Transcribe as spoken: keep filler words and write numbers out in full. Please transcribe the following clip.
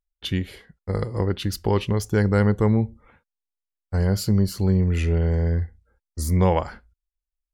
väčších, o väčších spoločnostiach, dajme tomu. A ja si myslím, že znova